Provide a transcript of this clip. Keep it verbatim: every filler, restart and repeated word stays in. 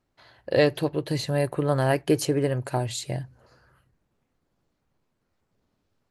E, toplu taşımayı kullanarak geçebilirim karşıya.